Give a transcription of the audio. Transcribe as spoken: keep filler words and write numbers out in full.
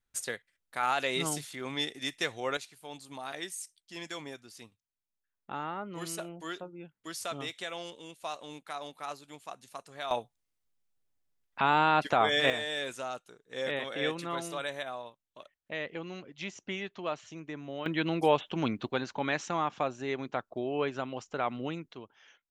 Buster. Cara, esse Não. filme de terror acho que foi um dos mais que me deu medo, assim. Ah, não, Por, sa- não por, sabia. por saber Ah, que era um, um, fa- um, ca- um caso de um fato, de fato real. Ah, Tipo, tá. É, é, exato. É, é, co- é eu tipo, a não. história é real. É, eu não, de espírito assim, demônio, eu não gosto muito. Quando eles começam a fazer muita coisa, a mostrar muito.